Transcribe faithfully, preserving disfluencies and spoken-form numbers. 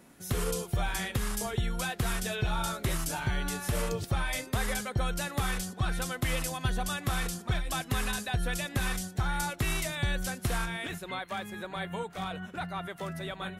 So fine, for you I done the longest line. You're so fine, my girl broke out and wine. Mash up my brain, you want mash up my mind. Make bad man and that's where them nine. I'll be here sunshine. Listen my voice, listen my vocal. Lock off your phone so your man